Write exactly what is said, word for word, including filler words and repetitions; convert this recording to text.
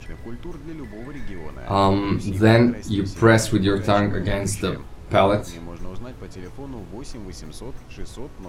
Um, then you press with your tongue against the palate.